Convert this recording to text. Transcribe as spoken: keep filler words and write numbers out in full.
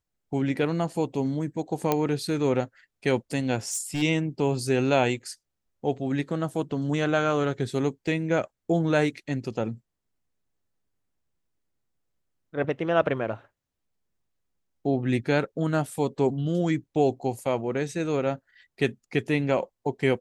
publicar una foto muy poco favorecedora que obtenga cientos de likes o publica una foto muy halagadora que solo obtenga un like en total. Repetime la primera. Publicar una foto muy poco favorecedora que, que tenga o que